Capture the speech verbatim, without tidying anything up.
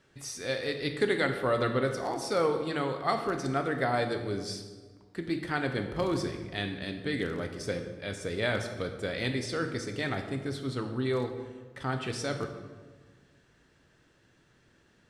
It's uh, it, it could have gone further, but it's also, you know, Alfred's another guy that was could be kind of imposing and and bigger, like you said, S A S. But uh, Andy Serkis, again, I think this was a real conscious effort.